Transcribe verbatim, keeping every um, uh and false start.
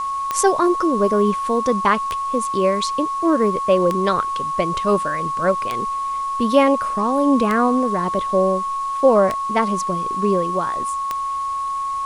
So Uncle Wiggily folded back his ears in order that they would not get bent over and broken, began crawling down the rabbit hole, for that is what it really was.